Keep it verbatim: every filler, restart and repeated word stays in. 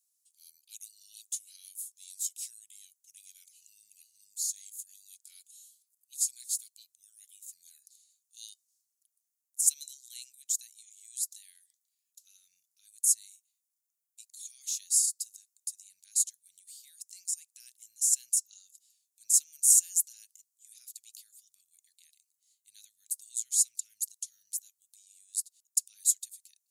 Um, I don't want to have the insecurity of putting it at home in a home safe or anything like that. What's the next step up? Where do I go from there? Well, some of the language that you used there, um, I would say be cautious to the to the investor when you hear things like that, in the sense of when someone says that, it, you have to be careful about what you're getting. In other words, those are sometimes the terms that will be used to buy a certificate.